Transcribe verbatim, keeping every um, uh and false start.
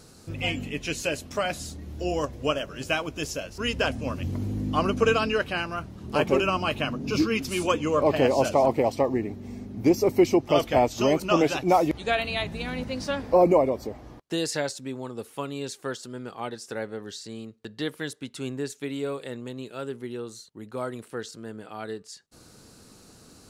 Ink, it just says press or whatever. Is that what this says? Read that for me. I'm going to put it on your camera. Okay. I put it on my camera. Just read to me what your okay, pass I'll says. Start, okay, I'll start reading. This official press okay, pass so, grants no, permission. Not you. You got any I D or anything, sir? Oh, uh, no, I don't, sir. This has to be one of the funniest First Amendment audits that I've ever seen. The difference between this video and many other videos regarding First Amendment audits.